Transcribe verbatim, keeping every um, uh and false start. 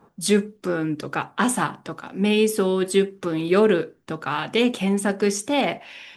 じゅっぷんとか朝とか、瞑想じゅっぷん夜とかで検索して、